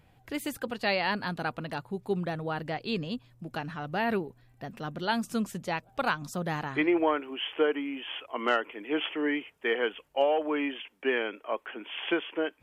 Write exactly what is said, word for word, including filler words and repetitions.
Krisis kepercayaan antara penegak hukum dan warga ini bukan hal baru dan telah berlangsung sejak Perang Saudara. Anyone who studies American history, there has always been a consistent